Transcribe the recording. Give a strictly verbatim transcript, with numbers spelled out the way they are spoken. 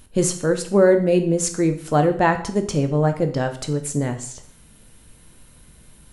His first word made Miss Greeb flutter back to the table like a dove to its nest.